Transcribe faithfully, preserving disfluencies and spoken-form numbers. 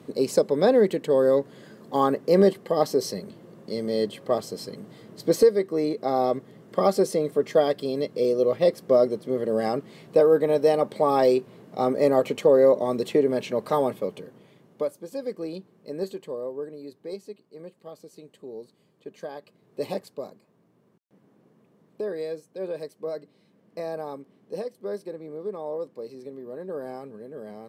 a supplementary tutorial on image processing. Image processing. Specifically, um, processing for tracking a little hex bug that's moving around that we're going to then apply um, in our tutorial on the two-dimensional Kalman filter. But specifically, in this tutorial, we're going to use basic image processing tools to track the hex bug. There he is. There's a hex bug. And um, the hex bug is going to be moving all over the place. He's going to be running around, running around.